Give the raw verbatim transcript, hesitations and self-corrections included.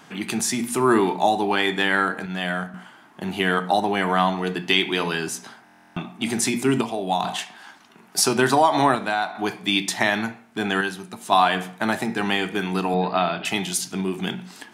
You can see through all the way there and there and here, all the way around where the date wheel is. You can see through the whole watch. So there's a lot more of that with the ten than there is with the five, and I think there may have been little uh, changes to the movement.